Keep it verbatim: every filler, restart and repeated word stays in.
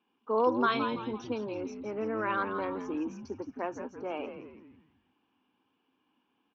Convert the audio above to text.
Gold mining continues in and around Menzies to the present day.